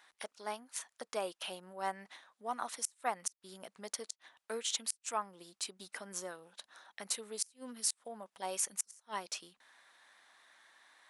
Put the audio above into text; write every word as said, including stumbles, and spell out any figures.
At length a day came when one of his friends, being admitted, urged him strongly to be consoled, and to resume his former place in society.